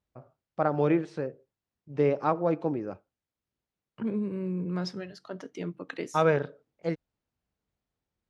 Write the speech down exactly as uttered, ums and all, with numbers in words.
para morirse de agua y comida? Mm, más o menos, ¿cuánto tiempo crees? A ver, el